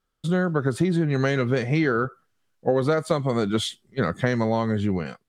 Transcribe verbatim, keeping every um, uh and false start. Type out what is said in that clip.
because he's in your main event here, or was that something that just, you know, came along as you went?